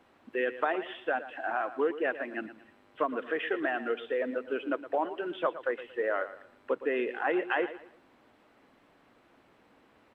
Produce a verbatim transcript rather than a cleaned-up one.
The advice that uh, we're getting and from the fishermen are saying that there's an abundance of fish there, but they, I, I